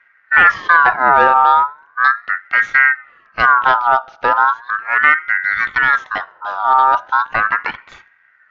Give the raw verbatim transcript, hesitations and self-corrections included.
engagement studies and university